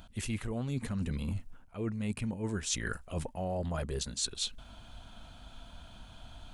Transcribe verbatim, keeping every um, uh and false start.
If he could only come to me, I would make him overseer of all my businesses.